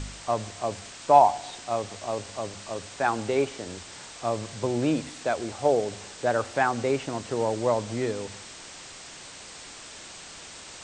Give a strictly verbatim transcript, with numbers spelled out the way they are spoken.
of, of thoughts, of, of, of, of foundations, of beliefs that we hold that are foundational to our worldview.